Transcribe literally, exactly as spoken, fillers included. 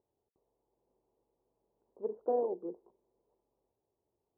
Тверская область.